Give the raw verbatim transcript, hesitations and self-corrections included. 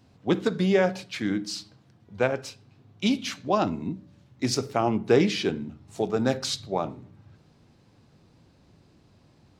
with the Beatitudes that each one is a foundation for the next one.